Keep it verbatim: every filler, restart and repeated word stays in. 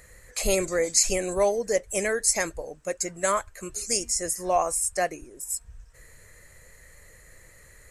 Cambridge, he enrolled at Inner Temple, but did not complete his law studies.